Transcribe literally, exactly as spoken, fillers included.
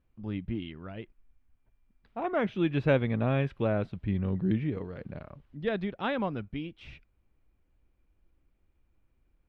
be, right? I'm actually just having a nice glass of Pinot Grigio right now. Yeah, dude, I am on the beach.